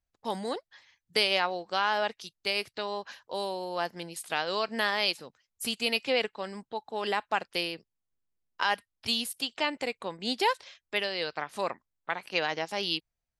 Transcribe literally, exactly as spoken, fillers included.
común de abogado, arquitecto o administrador, nada de eso. Sí tiene que ver con un poco la parte artística, entre comillas, pero de otra forma, para que vayas ahí